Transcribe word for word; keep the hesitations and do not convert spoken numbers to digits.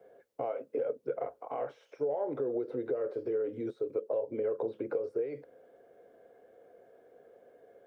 uh, are stronger with regard to their use of, of miracles, because they